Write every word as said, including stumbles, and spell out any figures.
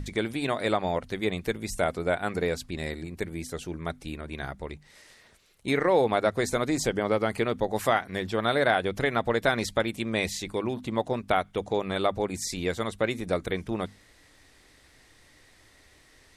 Il vino e la morte, viene intervistato da Andrea Spinelli, intervista sul Mattino di Napoli. In Roma, da questa notizia abbiamo dato anche noi poco fa nel giornale radio, tre napoletani spariti in Messico, l'ultimo contatto con la polizia, sono spariti dal trentuno